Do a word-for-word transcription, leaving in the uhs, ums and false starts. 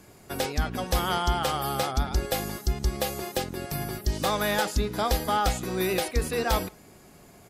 acalmar. Não é assim tão fácil esquecer alguém.